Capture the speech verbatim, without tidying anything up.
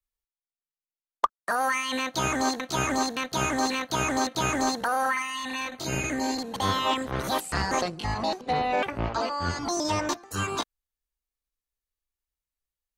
Oh, I'm a gummy, gummy, gummy, gummy, gummy. Oh, I'm a gummy bear. Yes, I'm a gummy bear. Oh, I'm a yummy.